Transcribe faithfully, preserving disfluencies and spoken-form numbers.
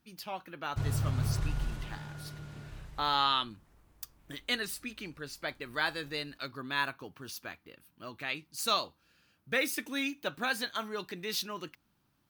be talking about this from a speaking task. Um, in a speaking perspective rather than a grammatical perspective, okay? So, basically, the present unreal conditional, the